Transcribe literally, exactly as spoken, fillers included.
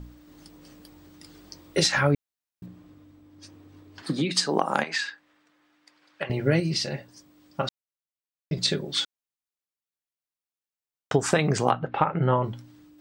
is how you utilise an eraser as tools. Things like the pattern on